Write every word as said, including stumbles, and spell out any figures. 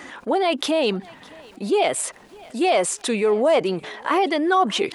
When I came, yes, yes, to your wedding, I had an object.